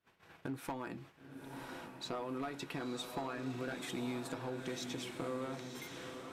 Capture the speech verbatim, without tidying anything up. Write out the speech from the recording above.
and fine. So on the later cameras, fine would actually use the whole disc just for uh,